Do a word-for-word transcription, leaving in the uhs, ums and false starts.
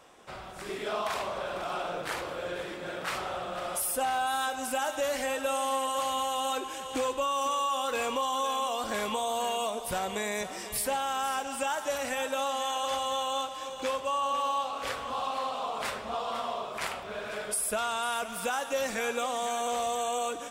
سر زده هلال دوباره ماه ماتمه، سر زده هلال دوباره ماه ماتمه، سر زده هلال